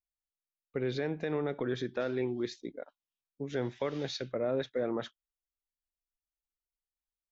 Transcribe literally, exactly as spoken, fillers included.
Presenten una curiositat lingüística: usen formes separades per al masculí.